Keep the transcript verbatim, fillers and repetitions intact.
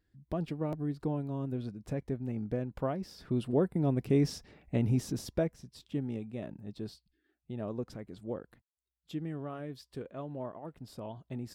bunch of robberies going on. There's a detective named Ben Price who's working on the case, and he suspects it's Jimmy again. It just, you know, it looks like his work. Jimmy arrives to Elmore, Arkansas, and he